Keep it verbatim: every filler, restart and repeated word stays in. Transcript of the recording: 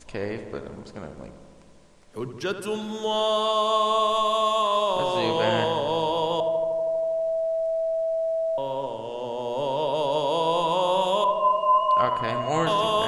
cave, but I'm just gonna like. Hujjatullah. Okay, more.